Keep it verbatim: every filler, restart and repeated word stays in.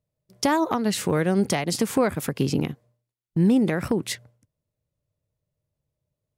Totaal anders voor dan tijdens de vorige verkiezingen. Minder goed.